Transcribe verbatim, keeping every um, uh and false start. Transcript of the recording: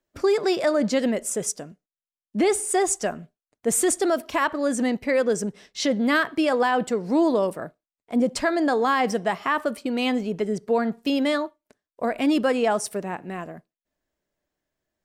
completely illegitimate system. This system, the system of capitalism and imperialism, should not be allowed to rule over and determine the lives of the half of humanity that is born female, or anybody else for that matter.